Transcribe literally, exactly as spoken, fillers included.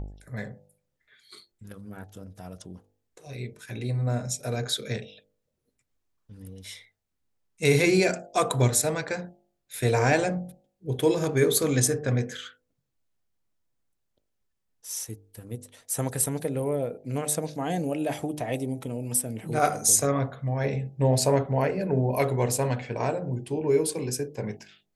تمام. جمعته انت على طول. طيب خلينا أسألك سؤال. ماشي. إيه هي أكبر سمكة في العالم وطولها بيوصل لستة متر؟ ستة متر؟ سمكة سمكة اللي هو نوع سمك معين ولا حوت عادي؟ ممكن أقول مثلا الحوت أو لا، كده. سمك معين، نوع سمك معين، وأكبر سمك في العالم وطوله يوصل لستة متر.